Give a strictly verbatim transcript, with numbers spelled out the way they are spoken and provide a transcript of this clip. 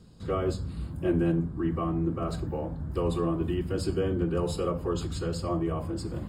guys, and then rebounding the basketball. Those are on the defensive end, and they'll set up for success on the offensive end.